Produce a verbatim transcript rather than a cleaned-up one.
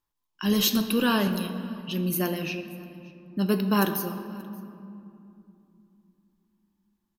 Ależ naturalnie, że mi zależy. Nawet bardzo.